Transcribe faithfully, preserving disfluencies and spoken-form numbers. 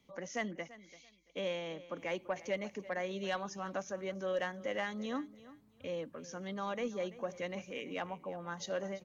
presente, eh, porque hay cuestiones que por ahí, digamos, se van resolviendo durante el año, eh, porque son menores, y hay cuestiones, eh, digamos, como mayores de